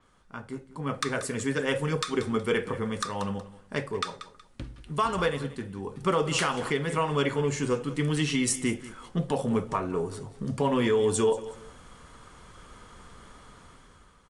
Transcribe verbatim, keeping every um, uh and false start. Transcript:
anche come applicazione sui telefoni oppure come vero e proprio metronomo. Eccolo qua. Vanno bene tutti e due, però diciamo che il metronomo è riconosciuto a tutti i musicisti un po' come palloso, un po' noioso.